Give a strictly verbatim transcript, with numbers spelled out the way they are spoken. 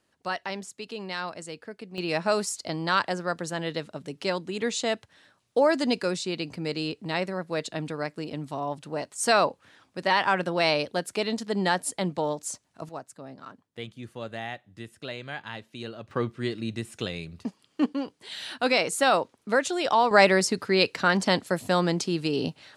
But I'm speaking now as a Crooked Media host and not as a representative of the Guild leadership or the negotiating committee, neither of which I'm directly involved with. So with that out of the way, let's get into the nuts and bolts of what's going on. Thank you for that disclaimer. I feel appropriately disclaimed. Okay, so virtually all writers who create content for film and T V